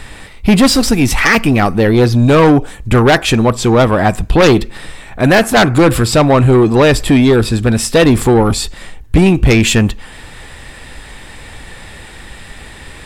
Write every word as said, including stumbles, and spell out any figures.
He just looks like he's hacking out there. He has no direction whatsoever at the plate. And that's not good for someone who the last two years has been a steady force, being patient.